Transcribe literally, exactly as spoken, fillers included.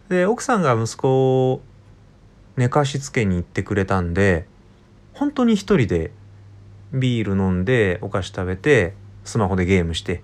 で奥さんが息子を寝かしつけに行ってくれたんで、本当に一人でビール飲んでお菓子食べてスマホでゲームして